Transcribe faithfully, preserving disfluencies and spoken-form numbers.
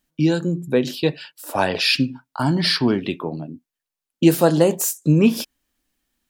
irgendwelche falschen Anschuldigungen. Ihr verletzt nicht